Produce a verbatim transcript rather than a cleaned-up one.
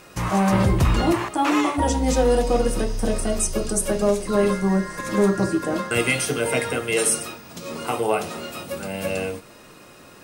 No, tam mam wrażenie, że rekordy frekwencji podczas tego Q A były, były pobite. Największym efektem jest hamowanie.